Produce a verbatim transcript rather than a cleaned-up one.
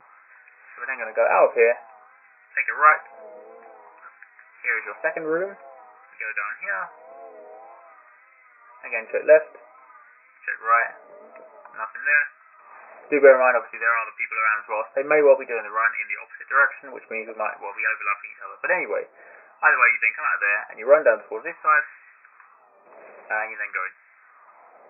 So we're then going to go out of here, take a right. Here is your second room. You go down here. Again, check left, check right. Nothing there. Do bear in mind, obviously, there are other people around as well. So they may well be doing the run in the opposite direction, which means we might well be overlapping each other. But anyway, either way, you then come out of there and you run down towards this side, and you then go